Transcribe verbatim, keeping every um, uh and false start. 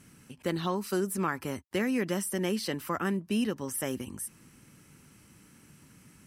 than Whole Foods Market. They're your destination for unbeatable savings.